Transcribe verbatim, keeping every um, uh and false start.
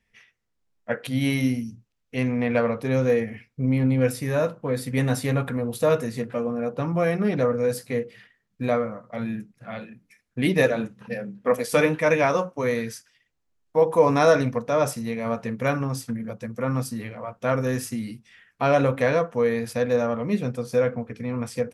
Aquí en el laboratorio de mi universidad, pues si bien hacía lo que me gustaba, te decía el pago no era tan bueno y la verdad es que la, al, al líder, al, al profesor encargado, pues poco o nada le importaba si llegaba temprano, si me iba temprano, si llegaba tarde, si haga lo que haga, pues a él le daba lo mismo. Entonces era como que tenía una cierta